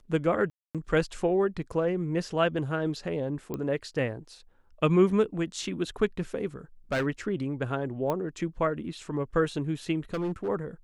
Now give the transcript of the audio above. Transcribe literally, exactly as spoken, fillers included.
The guard pressed forward to claim Miss Liebenheim's hand for the next dance, a movement which she was quick to favor by retreating behind one or two parties from a person who seemed coming toward her.